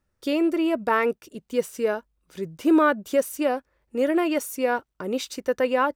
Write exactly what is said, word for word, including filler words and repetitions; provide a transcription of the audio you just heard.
केन्द्रीयब्याङ्क् इत्यस्य वृद्धिमाध्यस्य निर्णयस्य अनिश्चिततया